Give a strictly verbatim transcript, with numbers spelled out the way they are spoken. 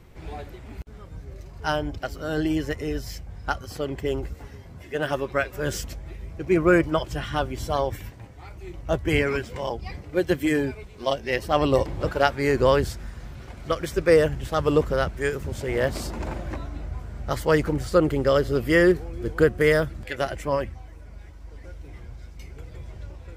And as early as it is at the Sun King, if you're going to have a breakfast, it'd be rude not to have yourself a beer as well. With the view like this, have a look. Look at that view, guys. Not just a beer, just have a look at that beautiful C S. That's why you come to Sun King, guys, for the view, the good beer. Give that a try.